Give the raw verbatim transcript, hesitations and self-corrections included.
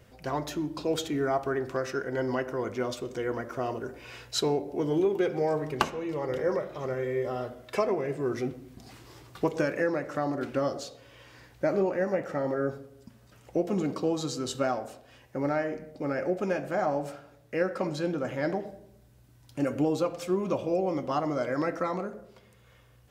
down to close to your operating pressure, and then micro adjust with the air micrometer. So with a little bit more, we can show you on an air on a uh, cutaway version what that air micrometer does. That little air micrometer opens and closes this valve, and when I when I open that valve, air comes into the handle and it blows up through the hole in the bottom of that air micrometer,